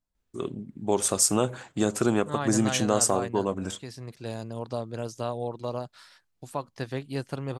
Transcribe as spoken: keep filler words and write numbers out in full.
borsasına yatırım yapmak Aynen bizim için aynen daha abi sağlıklı aynen. olabilir. Kesinlikle yani orada biraz daha oralara ufak tefek yatırım